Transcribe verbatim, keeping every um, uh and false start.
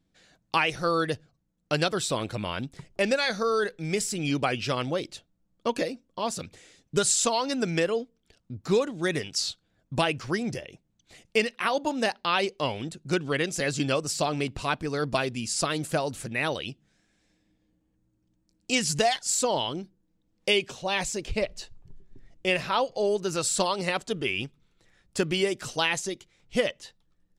I heard another song come on, and then I heard Missing You by John Waite. Okay, awesome. The song in the middle, Good Riddance by Green Day. An album that I owned, Good Riddance, as you know, the song made popular by the Seinfeld finale. Is that song a classic hit? And how old does a song have to be to be a classic hit?